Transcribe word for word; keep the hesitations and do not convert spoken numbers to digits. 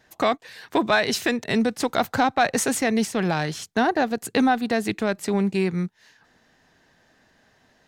Wobei ich finde, in Bezug auf Körper ist es ja nicht so leicht. Ne? Da wird es immer wieder Situationen geben,